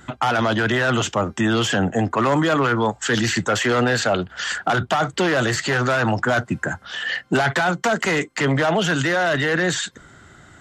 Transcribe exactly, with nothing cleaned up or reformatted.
a la mayoría de los partidos en, en Colombia. Luego, felicitaciones al, al pacto y a la izquierda democrática. La carta que, que enviamos el día de ayer es